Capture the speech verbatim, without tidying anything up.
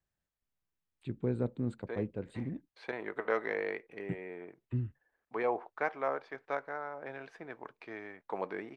Si puedes darte una Sí, escapadita al cine. sí, yo creo que eh, voy a buscarla a ver si está acá en el cine, porque como te dije,